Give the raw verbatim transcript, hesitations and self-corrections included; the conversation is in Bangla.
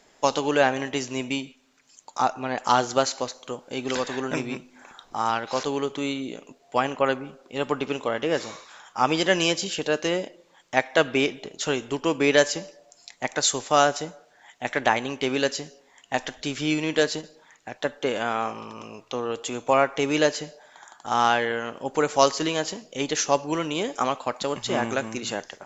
কতগুলো অ্যামিনিটিস নিবি, আ- মানে আসবাবপত্র এইগুলো কতগুলো নিবি, আর কতগুলো তুই পয়েন্ট করাবি, এর উপর ডিপেন্ড করে, ঠিক আছে। আমি যেটা নিয়েছি সেটাতে একটা বেড, সরি দুটো বেড আছে, একটা সোফা আছে, একটা ডাইনিং টেবিল আছে, একটা টিভি ইউনিট আছে, একটা টে- আম, তোর হচ্ছে গিয়ে পড়ার টেবিল আছে, আর ওপরে ফল সিলিং আছে। এইটা সবগুলো নিয়ে আমার খরচা হচ্ছে এক লাখ তিরিশ হাজার টাকা।